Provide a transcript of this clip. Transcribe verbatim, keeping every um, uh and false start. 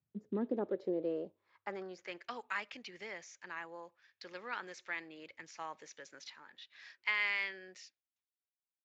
It's market opportunity. And then you think, oh, I can do this and I will deliver on this brand need and solve this business challenge. And